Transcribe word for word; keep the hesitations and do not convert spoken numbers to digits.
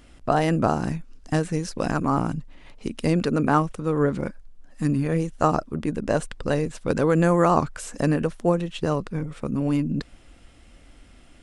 By and by, as he swam on, he came to the mouth of a river, and here he thought would be the best place, for there were no rocks, and it afforded shelter from the wind.